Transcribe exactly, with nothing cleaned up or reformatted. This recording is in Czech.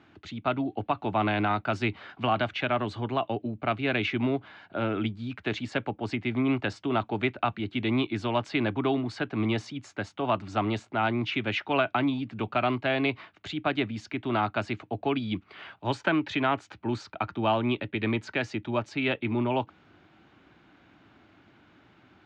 případů opakované nákazy. Vláda včera rozhodla o úpravě režimu lidí, kteří se po pozitivním testu na covid a pětidenní izolaci nebudou muset měsíc testovat v zaměstnání či ve škole ani jít do karantény v případě výskytu nákazy v okolí. Hostem třináct plus k aktuální epidemické situaci je imunolog